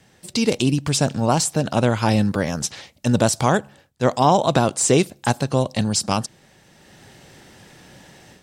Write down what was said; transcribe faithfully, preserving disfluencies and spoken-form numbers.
fifty to eighty percent less than other high-end brands. And the best part? They're all about safe, ethical, and responsible.